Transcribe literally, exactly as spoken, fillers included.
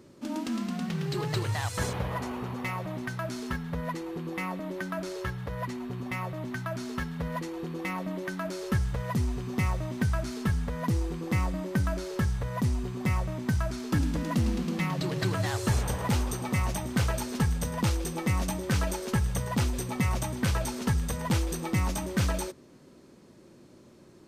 Do it, do it now.